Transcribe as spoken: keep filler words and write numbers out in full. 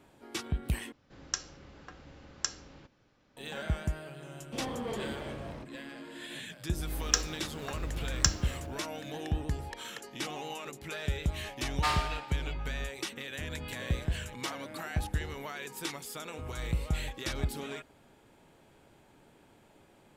This is for them niggas who wanna play. Wrong move, you don't wanna play. You wind up in the bag, it ain't a game. Mama crying, screaming, why they took my son away? Yeah, we totally.